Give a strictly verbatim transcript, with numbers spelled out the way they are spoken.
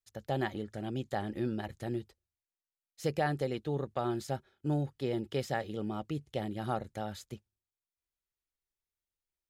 tänä iltana mitään ymmärtänyt. Se käänteli turpaansa nuuhkien kesäilmaa pitkään ja hartaasti.